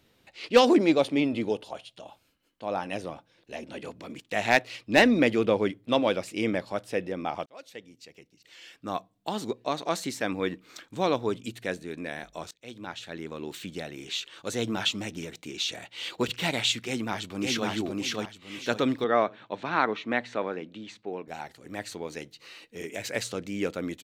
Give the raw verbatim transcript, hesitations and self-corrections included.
Ja, hogy még azt mindig ott hagyta. Talán ez a legnagyobb, amit tehet. Nem megy oda, hogy na majd azt én meg hadd szedjem már, hadd segítsek egy kis. Na, az, az, azt hiszem, hogy valahogy itt kezdődne az egymás felé való figyelés, az egymás megértése, hogy keressük egymásban is egymásban a jó. Is, egymásban is Tehát amikor a, a város megszavaz egy díszpolgárt, vagy megszavaz egy, ezt, ezt a díjat, amit